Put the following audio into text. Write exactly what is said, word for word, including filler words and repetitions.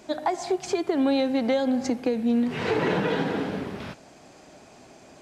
Asphyxié tellement il y avait d'air dans cette cabine.